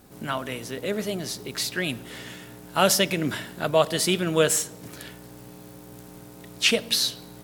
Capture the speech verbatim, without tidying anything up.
nowadays. Everything is extreme. I was thinking about this even with chips.